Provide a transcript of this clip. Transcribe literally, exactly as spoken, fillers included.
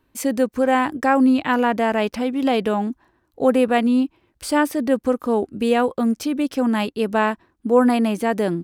सोदोबफोरा गावनि आलादा रायथाइ बिलाइ दं, अदेबानि फिसा सोदोबफोरखौ बेयाव ओंथि बेखेवनाय एबा बरनायनाय जादों।